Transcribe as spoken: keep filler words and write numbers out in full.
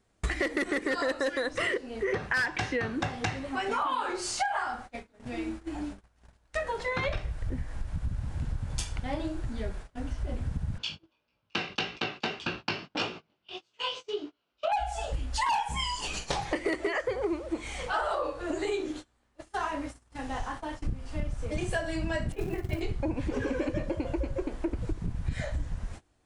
Action. My lord, shut up! Trick or treat! Danny, yo, I'm spinning. It's Tracy! Tracy! Tracy! Oh, Link! Sorry, Mister Turnbat, I thought you'd be Tracy. At least I leave my dignity.